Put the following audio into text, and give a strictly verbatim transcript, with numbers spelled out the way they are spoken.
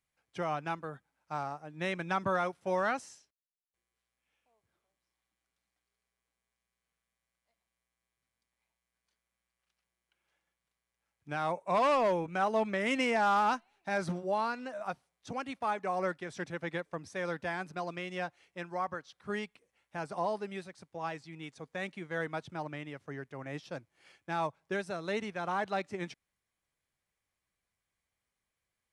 draw a number, uh, name a number out for us. Now, oh, Melomania has won a twenty-five dollar gift certificate from Sailor Dan's Melomania in Roberts Creek. Has all the music supplies you need. So thank you very much, Melomania, for your donation. Now, there's a lady that I'd like to introduce.